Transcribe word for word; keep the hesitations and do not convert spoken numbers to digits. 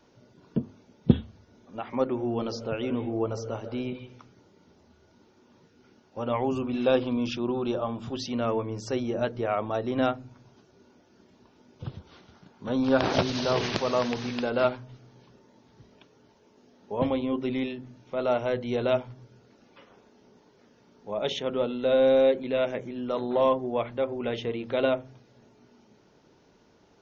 نحمده ونستعينه ونستهديه ونعوذ بالله من شرور أنفسنا ومن سيئات أعمالنا من يهده الله فلا مضل له ومن يضلل فلا هادي له وأشهد أن لا إله إلا الله وحده لا شريك له